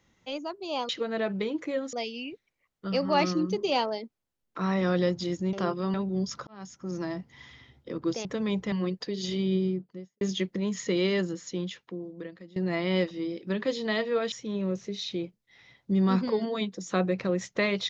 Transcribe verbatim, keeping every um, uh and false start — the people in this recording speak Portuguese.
A Isabela. Quando era bem criança. Aí, eu gosto muito Aham. dela. Ai, olha, a Disney tava em alguns clássicos, né? Eu gostei também, tem muito de desses de princesa, assim, tipo Branca de Neve. Branca de Neve, eu acho que sim, eu assisti. Me marcou Uhum. muito, sabe? Aquela estética.